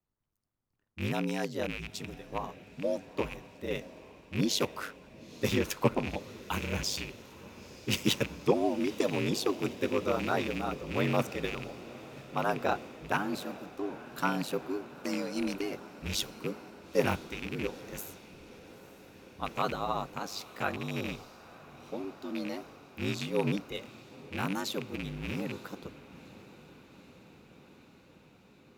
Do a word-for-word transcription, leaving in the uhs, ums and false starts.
南アジアの一部ではもっと減ってに食っていうところもあるらしい。いや、どう見てもに食ってことはないよなと思いますけれども、まあなんか暖色と寒色っていう意味でに食ってなっているようです。まあ、ただ確かに本当にね、虹を見てなな食に見えるかと